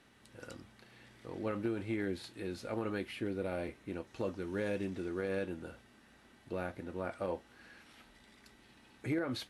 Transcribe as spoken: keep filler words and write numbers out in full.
Um, what I'm doing here is, is I want to make sure that I, you know, plug the red into the red and the black into black. Oh, here I'm